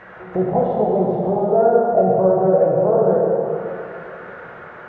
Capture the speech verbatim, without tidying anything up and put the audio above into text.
They push the weights further and further and further.